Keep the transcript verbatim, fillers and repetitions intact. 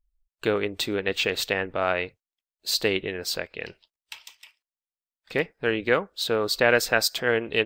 go into an H A standby state in a second. Okay, there you go. So status has turned in